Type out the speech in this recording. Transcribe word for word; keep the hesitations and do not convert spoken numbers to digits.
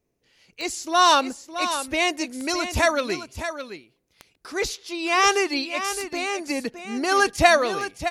Islam, Islam expanded, expanded militarily. militarily. Christianity, Christianity expanded, expanded militarily.